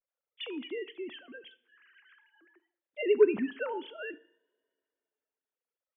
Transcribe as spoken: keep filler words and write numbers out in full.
Anybody who sounds like